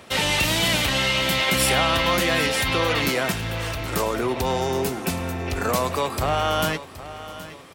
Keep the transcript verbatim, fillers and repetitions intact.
Вся моя історія про любов, про кохання.